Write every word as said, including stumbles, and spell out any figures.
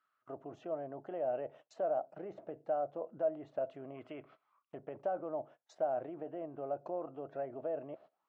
propulsione nucleare sarà rispettato dagli Stati Uniti. Il Pentagono sta rivedendo l'accordo tra i governi